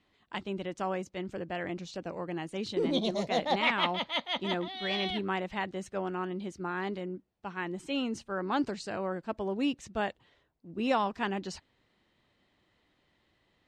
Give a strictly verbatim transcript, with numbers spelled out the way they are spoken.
I think that it's always been for the better interest of the organization. And if you look at it now, you know, granted, he might have had this going on in his mind and behind the scenes for a month or so or a couple of weeks, but we all kind of just